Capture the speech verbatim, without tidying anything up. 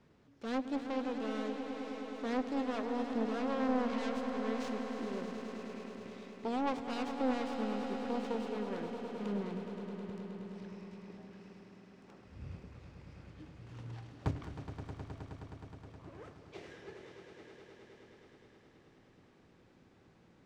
Thank you for the day. Thank you that we can gather in your house to worship you. Be with Pastor Leslie as he preaches your word. Amen.